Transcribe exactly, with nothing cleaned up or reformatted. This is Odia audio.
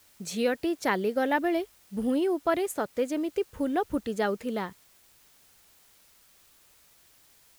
ଝିଅଟି ଚାଲିଗଲାବେଳେ ଭୂଇଁ ଉପରେ ସତେ ଯେମିତି ଫୁଲ ଫୁଟି ଯାଉଥିଲା ।